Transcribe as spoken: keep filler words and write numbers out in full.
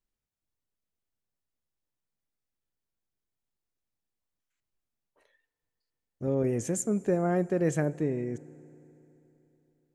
Uy, ese es un tema interesante.